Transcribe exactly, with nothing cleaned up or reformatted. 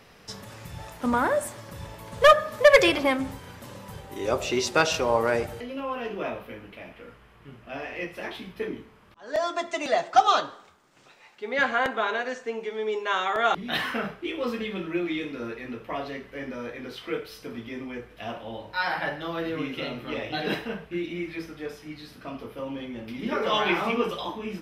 Amaz? Nope, never dated him. Yep, she's special, alright. You know what, I do have a favorite character. Uh, it's actually Timmy. A little bit to the left, come on! Give me a hand, Vanna. This thing giving me Nara. He, he wasn't even really in the in the project in the in the scripts to begin with at all. I had no idea where he came from. Yeah, he, just, he he just just he just to come to filming, and he, he was always he was always